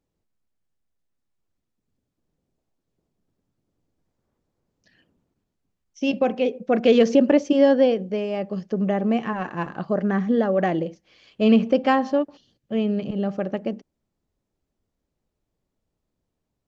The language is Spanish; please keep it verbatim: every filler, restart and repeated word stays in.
Sí, porque, porque yo siempre he sido de, de acostumbrarme a, a- a jornadas laborales. En este caso, en, en la oferta que